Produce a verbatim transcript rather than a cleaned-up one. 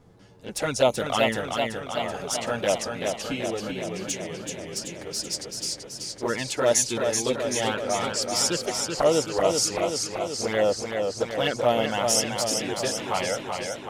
And it turns out that iron, iron, iron, iron has turned out to be a key limiting nutrient in these ecosystems. We're interested in looking at a specific part of the Rough Sea where the plant biomass seems to be a bit higher,